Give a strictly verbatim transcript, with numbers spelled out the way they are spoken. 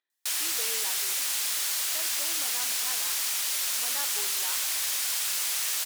ती वेळ लागेल. तर तो मला म्हणाला, मला बोलला,